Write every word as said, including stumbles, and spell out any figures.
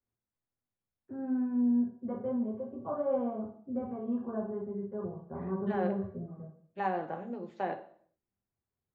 Mm, depende, ¿qué tipo de, de películas o de series te gustan? Más o menos La, el género. la verdad, a mí me gusta